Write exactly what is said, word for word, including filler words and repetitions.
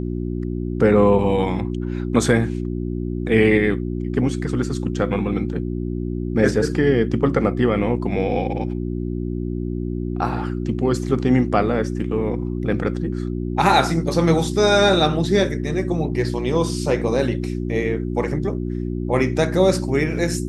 Pero, no sé, eh, ¿qué música sueles escuchar normalmente? Me decías Este, que tipo alternativa, ¿no? Como, ah, tipo estilo Tame Impala, estilo La Emperatriz. ajá, sí, o sea, me gusta la música que tiene como que sonidos psychedelic. Eh, por ejemplo, ahorita acabo de descubrir